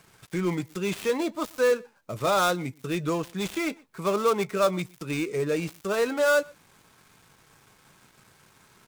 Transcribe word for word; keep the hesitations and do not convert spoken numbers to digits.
אפילו מצרי שני פוסל, אבל מצרי דור שלישי כבר לא נקרא מצרי אלא ישראל מעל.